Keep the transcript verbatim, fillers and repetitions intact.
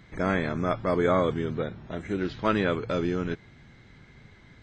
I am, not probably all of you, but I'm sure there's plenty of, of you, and it